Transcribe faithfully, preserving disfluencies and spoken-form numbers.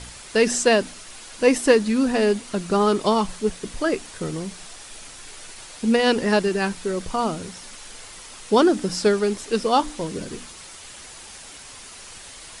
They said, they said you had uh, gone off with the plate, Colonel. The man added after a pause, one of the servants is off already.